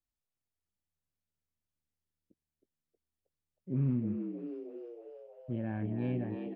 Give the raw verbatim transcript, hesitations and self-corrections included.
Ừ. Vậy là nghe là